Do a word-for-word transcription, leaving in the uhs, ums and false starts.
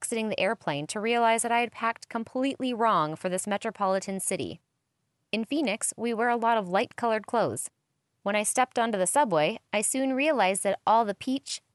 exiting the airplane to realize that I had packed completely wrong for this metropolitan city. In Phoenix, we wear a lot of light-colored clothes. When I stepped onto the subway, I soon realized that all the peach,